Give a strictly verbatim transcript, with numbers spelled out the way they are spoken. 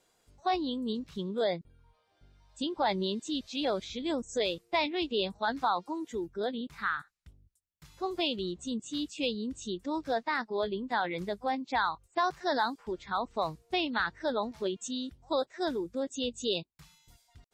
欢迎您评论。尽管年纪只有十六岁，但瑞典环保公主格里塔·通贝里近期却引起多个大国领导人的关照，遭特朗普嘲讽，被马克龙回击，或特鲁多接见。